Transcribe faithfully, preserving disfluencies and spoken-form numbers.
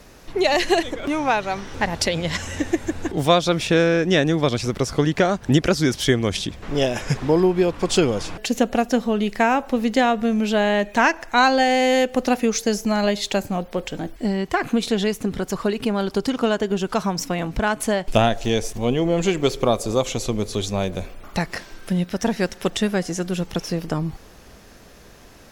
Nie, nie uważam. A raczej nie. Uważam się, nie, nie uważam się za pracoholika. Nie pracuję z przyjemności. Nie, bo lubię odpoczywać. Czy za pracoholika? Powiedziałabym, że tak, ale potrafię już też znaleźć czas na odpoczynek. Yy, tak, myślę, że jestem pracocholikiem, ale to tylko dlatego, że kocham swoją pracę. Tak, jest, bo nie umiem żyć bez pracy, zawsze sobie coś znajdę. Tak, bo nie potrafię odpoczywać i za dużo pracuję w domu.